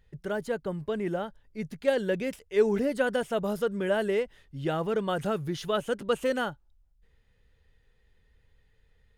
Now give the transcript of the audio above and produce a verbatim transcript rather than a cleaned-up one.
मित्राच्या कंपनीला इतक्या लगेच एवढे जादा सभासद मिळाले यावर माझा विश्वासच बसेना.